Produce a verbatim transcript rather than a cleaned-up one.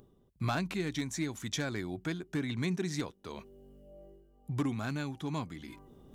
ma anche agenzia ufficiale Opel per il Mendrisiotto. Brumana Automobili.